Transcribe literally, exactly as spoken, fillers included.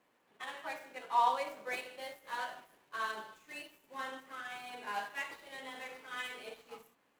And of course, you can always break this up. Um, treats one time, uh, affection another time. If she's